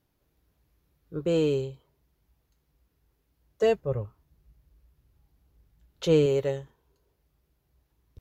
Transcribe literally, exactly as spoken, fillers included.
B Tebro Cere